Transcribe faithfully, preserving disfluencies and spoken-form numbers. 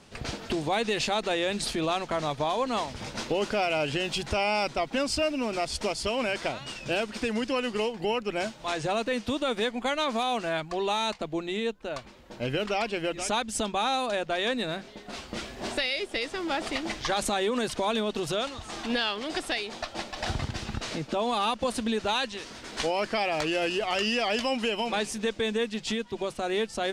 Tu vai deixar a Daiane desfilar no carnaval ou não? Pô, cara, a gente tá, tá pensando no, na situação, né, cara? É, porque tem muito olho gordo, né? Mas ela tem tudo a ver com carnaval, né? Mulata, bonita. É verdade, é verdade. E sabe sambar, é Daiane, né? Sei, sei sambar, sim. Já saiu na escola em outros anos? Não, nunca saí. Então há a possibilidade... Ó, cara, aí, aí, aí, aí vamos ver, vamos ver. Mas se depender de ti, tu gostaria de sair